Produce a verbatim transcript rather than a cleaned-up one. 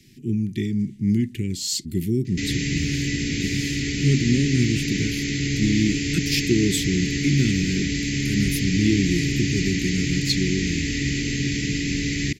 um dem Mythos gewogen zu bleiben. Heute Morgen habe ich gedacht, die Abstoßung innerhalb einer Familie über den Generationen